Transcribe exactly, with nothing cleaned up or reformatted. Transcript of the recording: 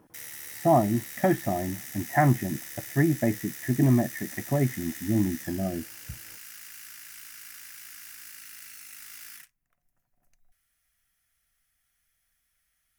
Sine, cosine, and tangent are three basic trigonometric equations you'll need to know.